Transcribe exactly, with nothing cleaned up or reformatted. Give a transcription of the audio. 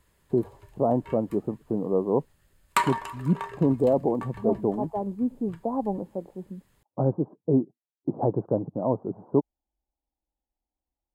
bis zweiundzwanzig Uhr fünfzehn oder so. Mit siebzehn Werbeunterbrechungen. Ich sagen, wie viel Werbung ist dazwischen? Und es ist, ey, ich halte das gar nicht mehr aus. Es ist so